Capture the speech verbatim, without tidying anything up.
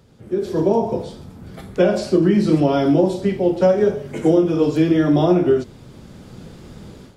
It's for vocals. That's the reason why most people tell you, go into those in-ear monitors.